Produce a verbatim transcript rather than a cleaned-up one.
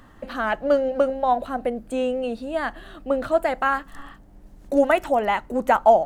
พาร์ทมึงมึงมองความเป็นจริงไอ้เหี้ยมึงเข้าใจปะกูไม่ทนแล้วกูจะออก